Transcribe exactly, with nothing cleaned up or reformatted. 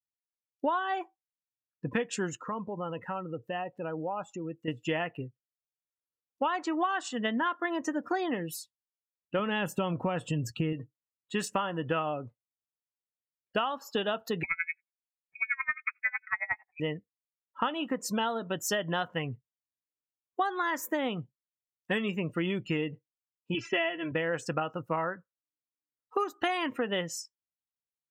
Why? The picture is crumpled on account of the fact that I washed it with this jacket. Why'd you wash it and not bring it to the cleaners? Don't ask dumb questions, kid. Just find the dog. Dolph stood up to go. Honey could smell it but said nothing. One last thing. Anything for you, kid, he said, embarrassed about the fart. Who's paying for this?